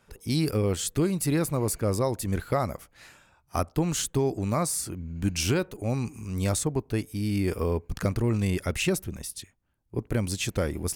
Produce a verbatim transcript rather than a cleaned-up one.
И что интересного сказал Тимирханов? О том, что у нас бюджет, он не особо-то и подконтрольный общественности. Вот прям зачитаю его